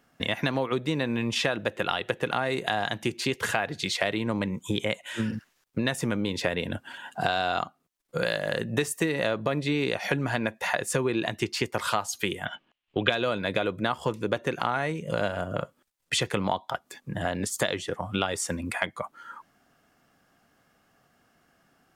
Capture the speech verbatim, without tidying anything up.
يعني احنا موعودين ان نشال باتل اي باتل اي آه انتي تشيت خارجي شارينه من اي اي من الناس مين شارينه آه ديستي بنجي حلمها ان تسوي الانتي تشيت الخاص فيها وقالوا لنا قالوا بناخذ باتل اي آه بشكل مؤقت نستأجره لايسننج حقه